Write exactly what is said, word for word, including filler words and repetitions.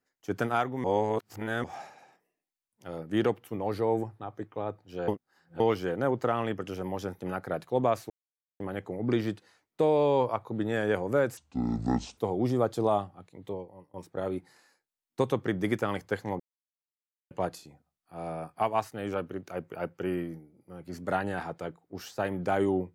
Čiže ten argument o ne, výrobcu nožov napríklad, že nož je neutrálny, pretože môžem tým nakrájať klobásu a niekomu ublížiť, to akoby nie je jeho vec, to je vec toho užívateľa, akým to on, on spraví. Toto pri digitálnych technológiách platí. A, a vlastne už aj pri, aj, aj pri nejakých zbraniach a tak už sa im dajú